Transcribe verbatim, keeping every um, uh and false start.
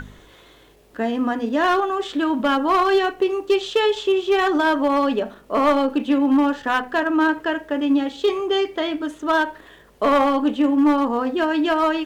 Kai man jaunu šliubavojo, penki šeši želavojo, ok, džiumo šakar makar, kad nešindai tai bus vak, ok, džiumo ojojoj,